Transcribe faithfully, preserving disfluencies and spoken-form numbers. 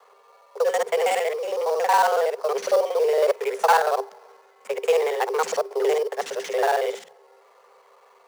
pueda tener el mismo grado de consumo y de despilfarro que tienen las más opulentas sociedades.